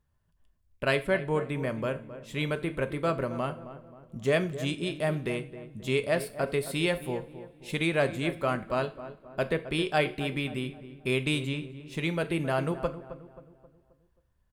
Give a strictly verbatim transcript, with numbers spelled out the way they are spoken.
TRIFED board ਦੀ member Shrimati ਪ੍ਰਤਿਭਾ Brahma, Gem GEM ਦੇ JS ਅਤੇ CFO ਸ਼੍ਰੀ ਰਾਜੀਵ ਕਾਂਡਪਾਲ ਅਤੇ ਪੀਆਈਟੀਬੀ ਦੀ ਏਡੀਜੀ ਸ਼੍ਰੀਮਤੀ ਨਾਨੂ ਪ